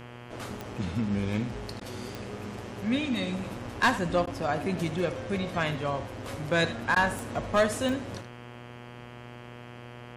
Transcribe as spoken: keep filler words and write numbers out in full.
Meaning? Meaning, as a doctor, I think you do a pretty fine job. But as a person,